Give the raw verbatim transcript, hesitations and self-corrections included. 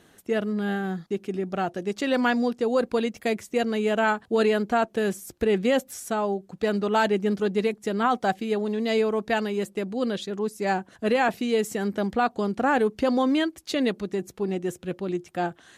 externă echilibrată. De cele mai multe ori politica externă era orientată spre vest sau cu pendulare dintr-o direcție în alta, fie Uniunea Europeană este bună și Rusia rea, fie se întâmpla contrariu. Pe moment, ce ne puteți spune despre politica